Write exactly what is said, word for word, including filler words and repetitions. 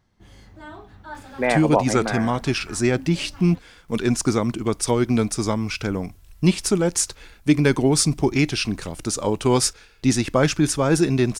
Lektüre dieser thematisch sehr dichten und insgesamt überzeugenden Zusammenstellung. Nicht zuletzt wegen der großen poetischen Kraft des Autors, die sich beispielsweise in den